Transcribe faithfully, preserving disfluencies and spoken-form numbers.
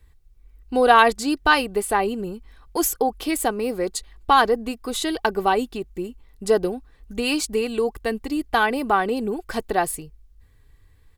ਮੋਰਾਰਜੀ ਭਾਈ ਦੇਸਾਈ ਨੇ ਉਸ ਔਖੇ ਸਮੇਂ ਵਿੱਚ ਭਾਰਤ ਦੀ ਕੁਸ਼ਲ ਅਗਵਾਈ ਕੀਤੀ, ਜਦੋਂ ਦੇਸ਼ ਦੇ ਲੋਕਤੰਤਰੀ ਤਾਣੇ ਬਾਣੇ ਨੂੰ ਖ਼ਤਰਾ ਸੀ।